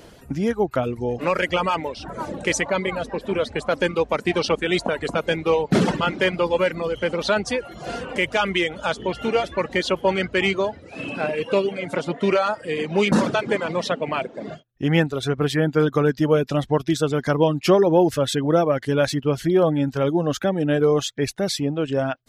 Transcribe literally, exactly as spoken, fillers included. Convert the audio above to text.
Diego Calvo. Nos reclamamos que se cambien as posturas que está tendo o Partido Socialista, que está tendo mantendo o goberno de Pedro Sánchez, que cambien as posturas porque eso pon en perigo eh, toda unha infraestructura eh, moi importante na nosa comarca. Y mientras el presidente del colectivo de transportistas del carbón, Cholo Bouza, aseguraba que la situación entre algunos camioneros está siendo ya